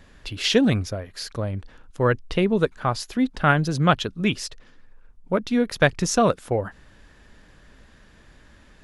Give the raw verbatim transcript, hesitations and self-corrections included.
T shillings, I exclaimed, for a table that costs three times as much at least. What do you expect to sell it for?